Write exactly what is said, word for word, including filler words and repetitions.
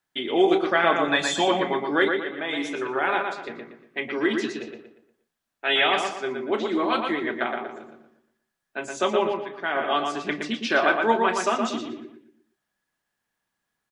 All the crowd, when they saw him, were greatly amazed and ran up to him and greeted him. And he asked them, "What are you arguing about with them?" And someone from the crowd answered him, "Teacher, I brought my son to you."